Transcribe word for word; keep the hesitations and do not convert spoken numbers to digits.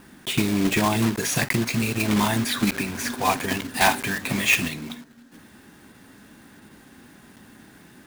"Hume joined the second Canadian Minesweeping Squadron after commissioning.